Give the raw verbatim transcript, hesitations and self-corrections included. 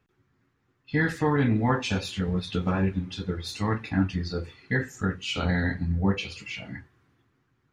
Hereford and Worcester was divided into the restored counties of Herefordshire and Worcestershire.